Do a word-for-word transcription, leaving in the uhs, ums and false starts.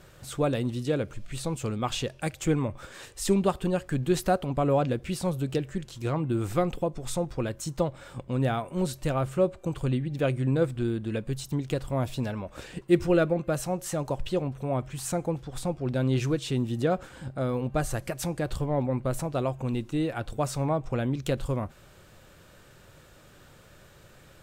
soit la Nvidia la plus puissante sur le marché actuellement. Si on ne doit retenir que deux stats, on parlera de la puissance de calcul qui grimpe de vingt-trois pour cent pour la Titan. On est à onze teraflops contre les huit virgule neuf de, de la petite mille quatre-vingts finalement. Et pour la bande passante, c'est encore pire, on prend à plus cinquante pour cent pour le dernier jouet de chez Nvidia. Euh, on passe à quatre cent quatre-vingts en bande passante alors qu'on était à trois cent vingt pour la mille quatre-vingts.